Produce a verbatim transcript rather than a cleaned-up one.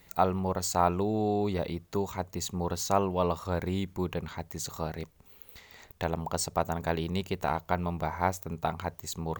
Al-mursalu yaitu hadis mursal wal gharibu dan hadis gharib. Dalam kesempatan kali ini kita akan membahas tentang hadis mursal